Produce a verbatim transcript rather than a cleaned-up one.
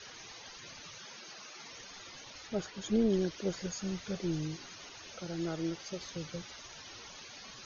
Осложнения после санторини коронарных сосудов.